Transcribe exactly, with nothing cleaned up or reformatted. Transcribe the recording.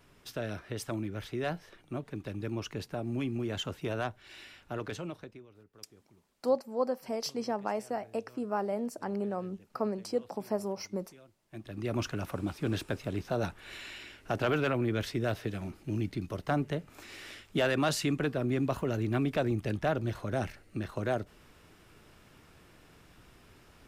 Esta, esta universidad, ¿no? Que entendemos que está muy, muy asociada a lo que son objetivos del propio club. Dort wurde fälschlicherweise Äquivalenz angenommen, kommentiert Professor Schmidt. Entendíamos que la formación especializada a través de la universidad era un, un hito importante y además siempre también bajo la dinámica de intentar mejorar, mejorar.